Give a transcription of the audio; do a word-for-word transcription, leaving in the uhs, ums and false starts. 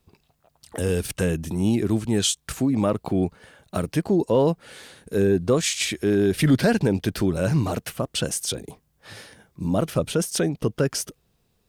w te dni również twój, Marku, artykuł o dość filuternym tytule Martwa przestrzeń. Martwa przestrzeń to tekst